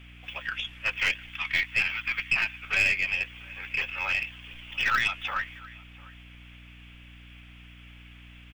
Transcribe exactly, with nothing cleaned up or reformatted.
players. That's right. Okay. Yeah, it was, it was past the bag and it, it was getting away. Carry on, sorry.